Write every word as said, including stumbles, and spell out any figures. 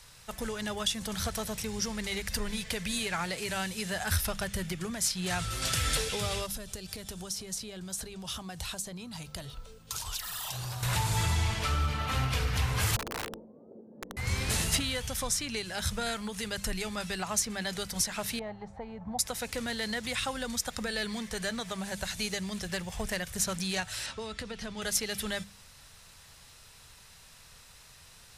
تقول إن واشنطن خططت لهجوم إلكتروني كبير على إيران إذا أخفقت الدبلوماسية. ووفاة الكاتب والسياسي المصري محمد حسنين هيكل. في تفاصيل الأخبار، نظمت اليوم بالعاصمة ندوة صحفية للسيد مصطفى كمال النبي حول مستقبل المنتدى، نظمها تحديدا منتدى البحوث الاقتصادية وواكبتها مراسلتنا